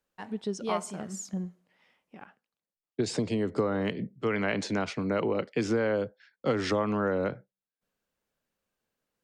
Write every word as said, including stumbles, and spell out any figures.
which is yes, awesome. Yes. And yeah. Just thinking of going, building that international network, is there a genre